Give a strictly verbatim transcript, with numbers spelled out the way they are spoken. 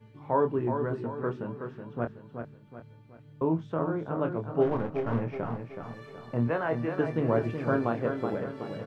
horribly aggressive person. So I, oh sorry, I'm like a bull in a china shop. And then I did this thing where I just turned my hips away.